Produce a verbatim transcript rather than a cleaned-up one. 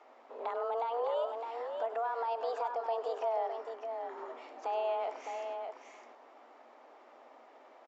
Nama menangi, berdoa My B satu tiga. Saya... saya